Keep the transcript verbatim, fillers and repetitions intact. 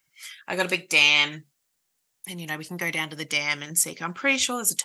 I got a big dam, and, you know, we can go down to the dam and see. I'm pretty sure there's a